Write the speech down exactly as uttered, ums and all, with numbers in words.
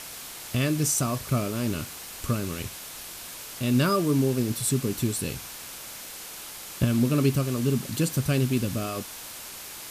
and the South Carolina primary. And now we're moving into Super Tuesday. And we're going to be talking a little bit, just a tiny bit about